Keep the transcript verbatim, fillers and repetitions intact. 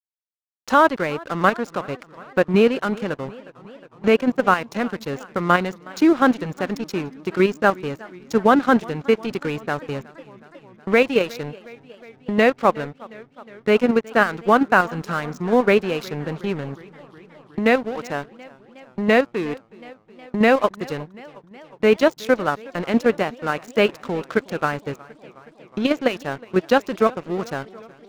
Tardigrades are microscopic, but nearly unkillable. They can survive temperatures from minus two hundred seventy-two degrees Celsius to one hundred fifty degrees Celsius. Radiation. No problem. They can withstand one thousand times more radiation than humans. No water. No food. No oxygen. They just shrivel up and enter a death-like state called cryptobiosis. Years later, with just a drop of water,